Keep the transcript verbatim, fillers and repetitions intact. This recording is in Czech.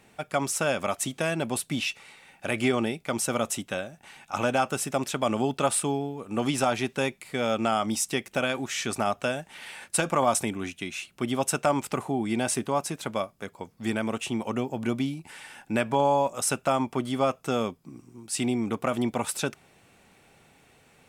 kam se vracíte, nebo spíš regiony, kam se vracíte a hledáte si tam třeba novou trasu, nový zážitek na místě, které už znáte. Co je pro vás nejdůležitější? Podívat se tam v trochu jiné situaci, třeba jako v jiném ročním období, nebo se tam podívat s jiným dopravním prostředkem?